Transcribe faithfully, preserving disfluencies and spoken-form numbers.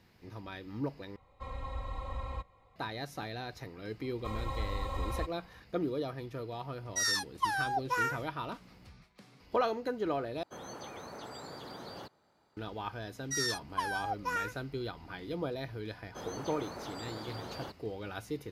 同埋五六零大一世啦，情侶錶咁樣嘅款式啦。咁如果有興趣嘅話，可以去我哋門市參觀選購一下啦。好啦，咁跟住落嚟咧，嗱話佢係新錶又唔係，話佢唔係新錶又唔係，因為咧佢係好多年前咧已經係出過嘅啦。Cities